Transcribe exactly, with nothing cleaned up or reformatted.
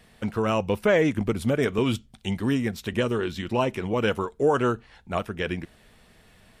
And Corral Buffet, you can put as many of those ingredients together as you'd like in whatever order, not forgetting to